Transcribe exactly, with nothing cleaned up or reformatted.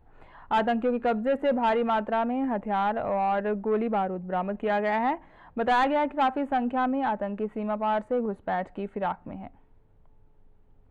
आतंकियों के कब्जे से भारी मात्रा में हथियार और गोली बारूद बरामद किया गया है। बताया गया कि काफी संख्या में आतंकी सीमा पार से घुसपैठ की फिराक में है।